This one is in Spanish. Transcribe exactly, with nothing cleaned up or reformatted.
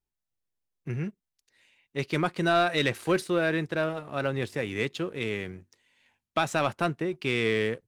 Ujú. Es que más que nada el esfuerzo de haber entrado a la universidad, y de hecho, em, pasa bastante que